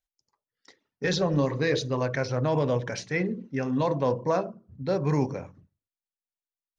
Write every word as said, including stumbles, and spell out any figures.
És al nord-est de la Casanova del Castell i al nord del Pla de Bruga.